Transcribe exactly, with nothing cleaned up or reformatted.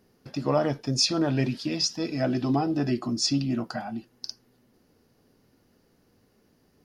Particolare attenzione alle richieste e alle domande dei consigli locali.